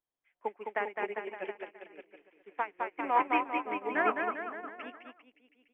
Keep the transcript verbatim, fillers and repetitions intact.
con cui stare si fa in questi modi una